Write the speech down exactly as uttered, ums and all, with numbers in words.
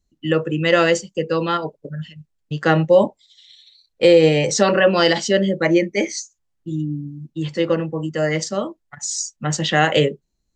lo primero a veces que toma, o por lo menos en mi campo, eh, son remodelaciones de parientes y, y estoy con un poquito de eso, más, más allá. eh,